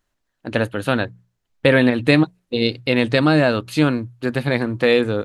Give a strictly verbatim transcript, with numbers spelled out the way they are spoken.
ante las personas. Pero en el tema, eh, en el tema de adopción, yo te pregunté eso.